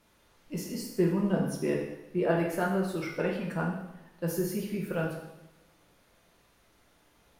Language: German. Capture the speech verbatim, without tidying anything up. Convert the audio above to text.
Es ist bewundernswert, wie Alexander so sprechen kann, dass es sich wie Franz